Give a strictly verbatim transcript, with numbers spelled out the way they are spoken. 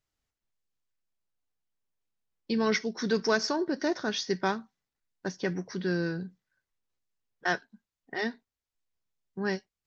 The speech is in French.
Ils mangent beaucoup de poissons, peut-être? Je sais pas. Parce qu'il y a beaucoup de... Ah, hein? Ouais.